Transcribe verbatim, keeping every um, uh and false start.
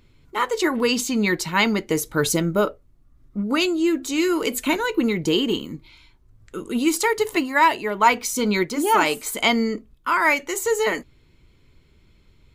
Not that you're wasting your time with this person, but when you do, it's kind of like when you're dating. You start to figure out your likes and your dislikes. Yes. And, all right, this isn't